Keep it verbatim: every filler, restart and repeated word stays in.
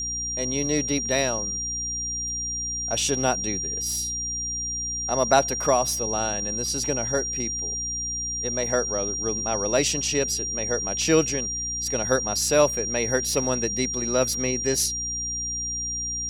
and you knew deep down, I should not do this. I'm about to cross the line, and this is going to hurt people. It may hurt my relationships. It may hurt my children. It's going to hurt myself. It may hurt someone that deeply loves me. This